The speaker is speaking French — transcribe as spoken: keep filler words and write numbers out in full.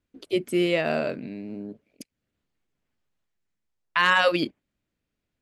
qui était... euh, Ah oui,